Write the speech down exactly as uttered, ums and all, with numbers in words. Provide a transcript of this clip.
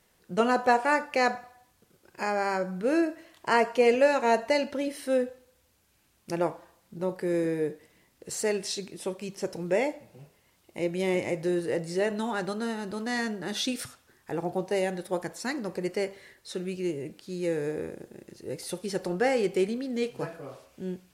Dans la baraque à, à bœuf, à quelle heure a-t-elle pris feu? Alors, donc, euh, celle sur qui ça tombait, eh bien, elle, de, elle disait non, elle donnait, elle donnait un, un chiffre. Alors, on comptait un, deux, trois, quatre, cinq, donc elle était celui qui, euh, sur qui ça tombait, il était éliminé, quoi. D'accord. Mm.